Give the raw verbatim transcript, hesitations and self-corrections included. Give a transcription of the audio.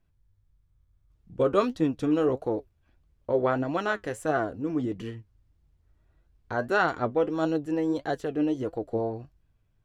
Bɔdɔm tuntum no rokɔ. Ɔwɔ anammɔn akɛse a no mu yɛ duru. Adze a abɔdoma no dze n'enyi akyerɛ do no yɛ kɔkɔɔ.